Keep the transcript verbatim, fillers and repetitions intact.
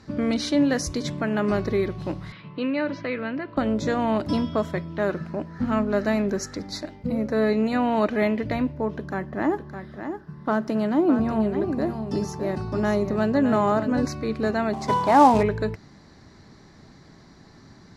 மிஷினில் ஸ்டிச் பண்ண மாதிரி இருக்கும். இன்னொரு சைடு வந்து கொஞ்சம் இம்பர்ஃபெக்டாக இருக்கும். அவ்வளோதான் இந்த ஸ்டிச்சு. இது இன்னும் ஒரு ரெண்டு டைம் போட்டு காட்டுறேன் காட்டுறேன் பார்த்தீங்கன்னா இன்னும் உங்களுக்கு ஈஸியாக இருக்கும். நான் இது வந்து நார்மல் ஸ்பீடில் தான் வச்சுருக்கேன். உங்களுக்கு